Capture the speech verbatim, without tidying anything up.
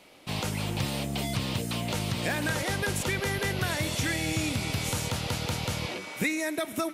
And I haven't screaming in my dreams. The end of the